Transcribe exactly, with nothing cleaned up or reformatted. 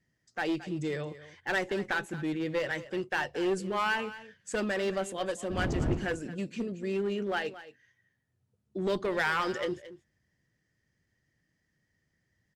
that you can do. And I think that's the beauty of it. And I think that is why so many of us love it so much, is because you can really like look around and